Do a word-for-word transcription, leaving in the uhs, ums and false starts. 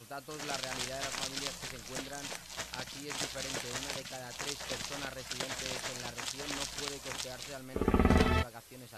Los datos, la realidad de las familias que se encuentran aquí es diferente. Una de cada tres personas residentes en la región no puede costearse al menos las vacaciones.